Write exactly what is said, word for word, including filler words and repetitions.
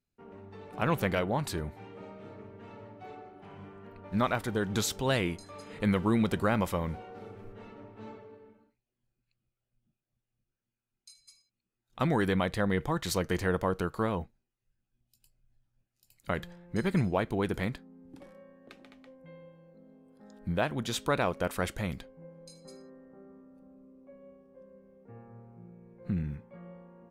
I don't think I want to. Not after their display in the room with the gramophone. I'm worried they might tear me apart just like they teared apart their crow. Alright, maybe I can wipe away the paint? That would just spread out that fresh paint. Hmm.